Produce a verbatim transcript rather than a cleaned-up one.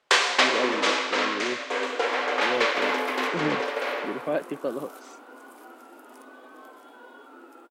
دلوقتي خلاص.